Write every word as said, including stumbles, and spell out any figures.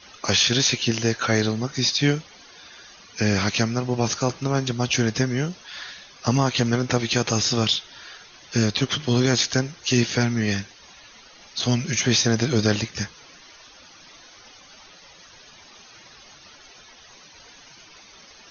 aşırı şekilde kayrılmak istiyor. E, hakemler bu baskı altında bence maç yönetemiyor. Ama hakemlerin tabii ki hatası var. E, Türk futbolu gerçekten keyif vermiyor yani. Son üç beş senedir özellikle.